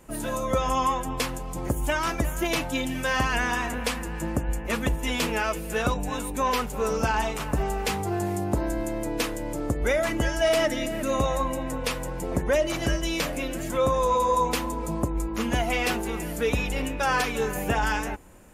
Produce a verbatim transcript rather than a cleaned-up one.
So wrong, this time is taking mine. Everything I felt was gone for life. Ready to let it go, I'm ready to leave control in the hands of fate and by your side.